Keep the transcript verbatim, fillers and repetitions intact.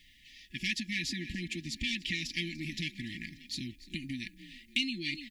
If I took the same approach with this podcast, I wouldn't be talking right now. So don't do that. Anyway.